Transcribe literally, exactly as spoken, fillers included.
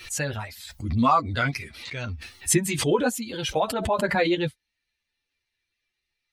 Marcel Reif. Guten Morgen, danke. Gern. Sind Sie froh, dass Sie Ihre Sportreporterkarriere